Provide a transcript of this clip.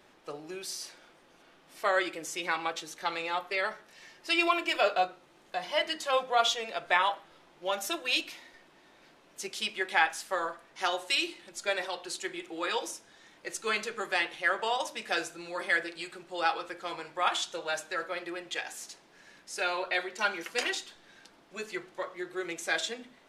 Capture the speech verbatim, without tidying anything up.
the loose fur. You can see how much is coming out there. So you want to give a, a, a head-to-toe brushing about once a week to keep your cat's fur healthy. It's going to help distribute oils. It's going to prevent hairballs, because the more hair that you can pull out with a comb and brush, the less they're going to ingest. So every time you're finished with your, your grooming session,